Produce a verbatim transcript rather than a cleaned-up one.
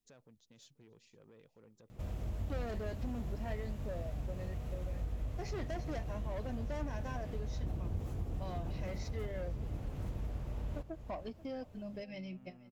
在乎你今年是不是有学位，或者你在对对，他们不太认可国内的学位，但是但是也还好，我感觉加拿大的这个市场，呃，还是会好一些，可能北美那边。